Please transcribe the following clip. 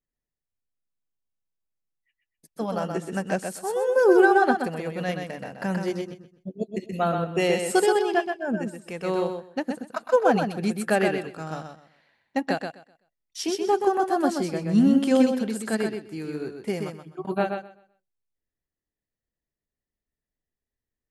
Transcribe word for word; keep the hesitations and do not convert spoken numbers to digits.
そうなんです。なんか、そんな恨まなくてもよくないみたいな感じに思ってしまうので、それは苦手なんですけど、なんか悪魔に取り憑かれるとか、なんか、死んだ子の魂が人形に取り憑かれるっていうテーマの動画が